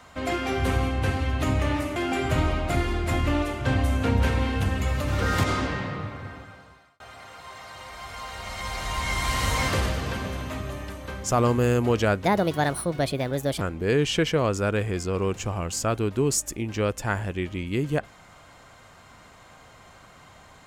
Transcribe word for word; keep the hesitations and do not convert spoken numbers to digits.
سلام مجدد، امیدوارم خوب باشید. امروز دوشنبه شش آذر هزار و چهارصد و دو است. اینجا تحریریه